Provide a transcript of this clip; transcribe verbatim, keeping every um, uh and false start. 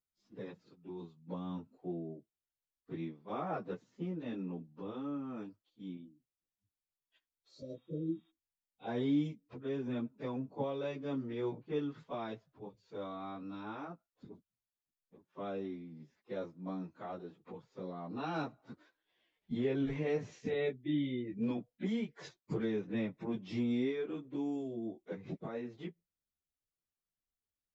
acesso dos bancos privados, assim, né? Nubank. Só que aí, por exemplo, tem um colega meu que ele faz porcelanato, faz que as bancadas de porcelanato, e ele recebe no Pix, por exemplo, o dinheiro do. Ele faz de